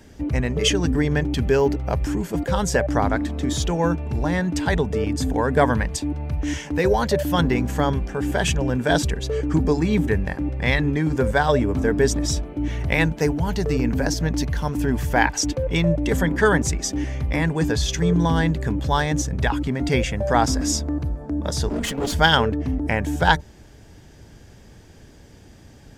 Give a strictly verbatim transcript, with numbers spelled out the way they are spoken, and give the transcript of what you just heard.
an initial agreement to build a proof-of-concept product to store land title deeds for a government. They wanted funding from professional investors who believed in them and knew the value of their business. And they wanted the investment to come through fast, in different currencies, and with a streamlined compliance and documentation process. A solution was found, and fact